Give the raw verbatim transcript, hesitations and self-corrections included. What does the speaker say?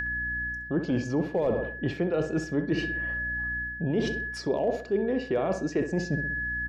Wirklich, sofort. Ich finde, das ist wirklich nicht zu aufdringlich. Ja, es ist jetzt nicht